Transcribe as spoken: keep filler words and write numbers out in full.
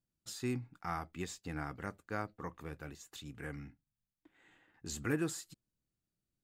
a pěstěná bratka prokvétaly stříbrem. Z bledostí